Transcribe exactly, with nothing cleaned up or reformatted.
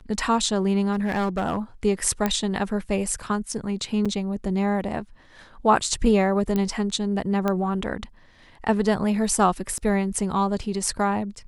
Natasha leaning on her elbow, the expression of her face constantly changing with the narrative, watched Pierre with an attention that never wandered, evidently herself experiencing all that he described.